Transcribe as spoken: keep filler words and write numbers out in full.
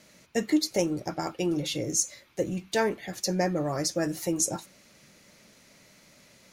A good thing about English is that you don't have to memorize where the things are.